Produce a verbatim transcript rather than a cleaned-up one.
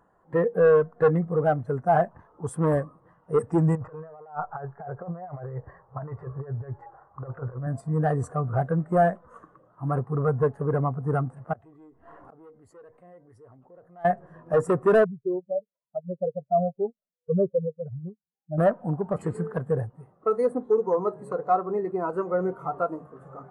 Training programme चलता है, उसमें तीन दिन चलने वाला आज कार्यक्रम है। हमारे माननीय क्षेत्रीय अध्यक्ष डॉक्टर धर्मेंद्र सिंह जी ने आज इसका उद्घाटन किया है। हमारे पूर्व अध्यक्ष अभी रमापति राम त्रिपाठी जी अभी एक विषय रखे हैं, एक विषय हमको रखना है। ऐसे तेरह विषयों पर अपने कार्यकर्ताओं को समय समय पर हम लोग मैंने उनको प्रशिक्षित करते रहते हैं। प्रदेश में पूर्व बहुमत की सरकार बनी, लेकिन आजमगढ़ में खाता नहीं खुल सका।